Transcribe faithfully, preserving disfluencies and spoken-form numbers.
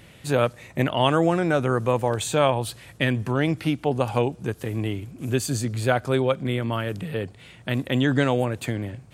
up and honor one another above ourselves and bring people the hope that they need. This is exactly what Nehemiah did. And, and you're going to want to tune in.